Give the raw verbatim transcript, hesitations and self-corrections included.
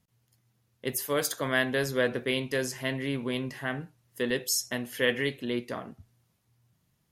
Its first commanders were the painters Henry Wyndham Phillips and Frederick Leighton.